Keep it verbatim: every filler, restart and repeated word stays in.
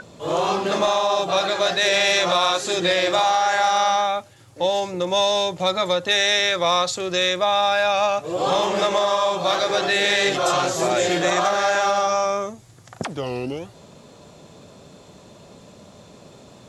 ओम नमो भगवते वासुदेवाय। ओम नमो भगवते वासुदेवाय। ओम नमो भगवते वासुदेवाय। Dharma.